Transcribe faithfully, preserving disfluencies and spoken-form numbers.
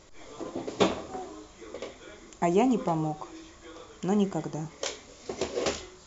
а я не помог но никогда